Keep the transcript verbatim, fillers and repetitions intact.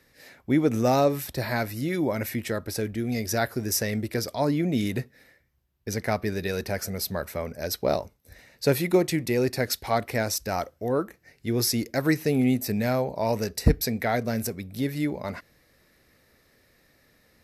We would love to have you on a future episode doing exactly the same, because all you need is a copy of the Daily Text on a smartphone as well. So if you go to daily text podcast dot org, you will see everything you need to know, all the tips and guidelines that we give you on